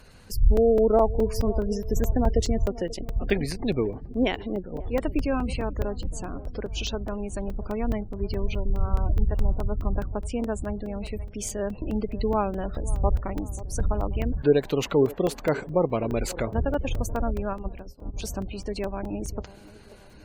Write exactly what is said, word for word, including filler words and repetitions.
Z pół roku są to wizyty systematycznie co tydzień. A tych wizyt nie było? Nie, nie było. Ja dowiedziałam się od rodzica, który przyszedł do mnie zaniepokojony i powiedział, że na internetowych kontach pacjenta znajdują się wpisy indywidualnych spotkań z psychologiem. Dyrektor szkoły w Prostkach Barbara Merska. Dlatego też postanowiłam od razu przystąpić do działań i spotkać.